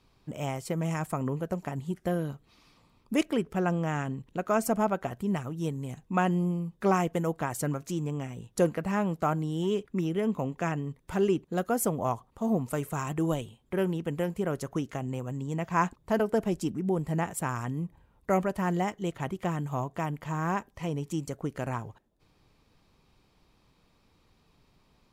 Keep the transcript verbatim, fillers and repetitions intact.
แอร์ใช่ไหมฮะฝั่งนู้นก็ต้องการฮีตเตอร์วิกฤตพลังงานแล้วก็สภาพอากาศที่หนาวเย็นเนี่ยมันกลายเป็นโอกาสสำหรับจีนยังไงจนกระทั่งตอนนี้มีเรื่องของการผลิตแล้วก็ส่งออกผ้าห่มไฟฟ้าด้วยเรื่องนี้เป็นเรื่องที่เราจะคุยกันในวันนี้นะคะท่านดร.ไพจิตรวิบูลย์ธนสารรองประธานและเลขาธิการหอการค้าไทยในจีนจะคุยกับเรา